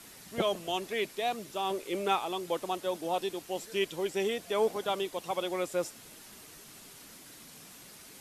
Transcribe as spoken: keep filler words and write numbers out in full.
প্ৰিয় মন্ত্ৰী টেম জাং ইমনা আলং বৰ্তমান তেওঁ গুৱাহাটীত উপস্থিত হৈছেহি তেওঁৰ সৈতে আমি কথা পাতিবলৈ চেষ্টা